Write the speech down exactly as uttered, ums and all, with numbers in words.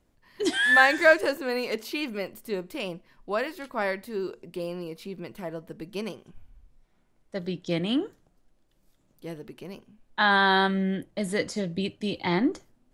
Minecraft has many achievements to obtain. What is required to gain the achievement titled The Beginning? The Beginning? Yeah, The Beginning. Um, is it to beat the end?